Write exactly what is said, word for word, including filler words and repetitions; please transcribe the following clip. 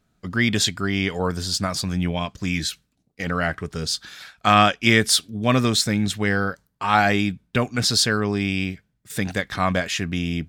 agree, disagree, or this is not something you want, please interact with this. Uh, it's one of those things where I don't necessarily think that combat should be